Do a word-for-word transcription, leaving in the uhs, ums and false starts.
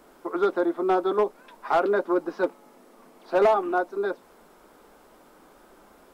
ጉዕዞ ተሪፍና ዘሎ ሓርነት ወድሰብ ሰላም ናጽነት